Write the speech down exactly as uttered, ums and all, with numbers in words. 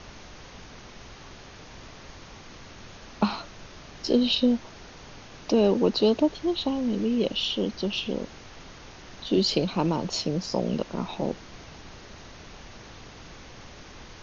啊，就是对，我觉得天杀雷利也是，就是剧情还蛮轻松的，然后